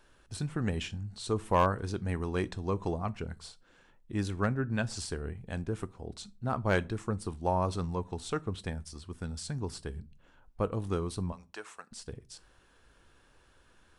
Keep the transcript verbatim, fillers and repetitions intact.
This information, so far as it may relate to local objects, is rendered necessary and difficult not by a difference of laws and local circumstances within a single state, but of those among different states.